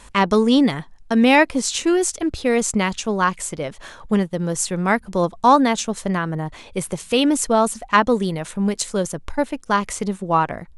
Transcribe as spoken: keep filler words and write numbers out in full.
Abilena, America's truest and purest natural laxative, one of the most remarkable of all natural phenomena, is the famous wells of Abilena, from which flows a perfect laxative water.